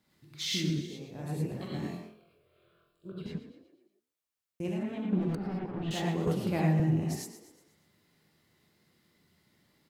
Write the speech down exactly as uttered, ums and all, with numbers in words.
Sűrűség az életnek. Úgyhogy véleményem, hogy a káromságból ki kell venni ezt.